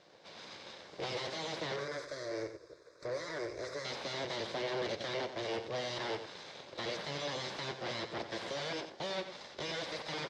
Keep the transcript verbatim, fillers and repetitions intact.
Las batallas hermanas que tuvieron es demasiado del pueblo americano para poder realizar la gasta por la aportación o en los sistemas